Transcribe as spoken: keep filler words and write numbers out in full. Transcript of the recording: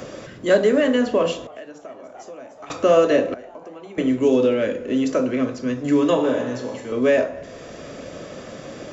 Yeah, they wear N S watch at the start what, so like after that, like ultimately when you grow older right, and you start to become X-Men, you will not wear a N S watch, you will wear